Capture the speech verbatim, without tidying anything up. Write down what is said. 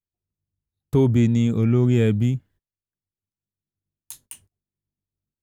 Tóbi ni olórí ẹbí.